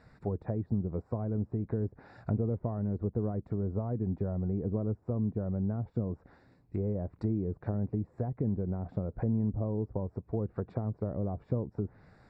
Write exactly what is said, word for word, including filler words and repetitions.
deportations of asylum seekers and other foreigners with the right to reside in Germany, as well as some German nationals. The A F D is currently second in national opinion polls, while support for Chancellor Olaf Scholz is